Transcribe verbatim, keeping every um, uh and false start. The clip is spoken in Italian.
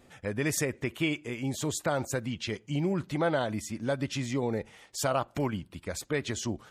eh, delle Sette, che eh, in sostanza dice: in ultima analisi la decisione sarà politica, specie su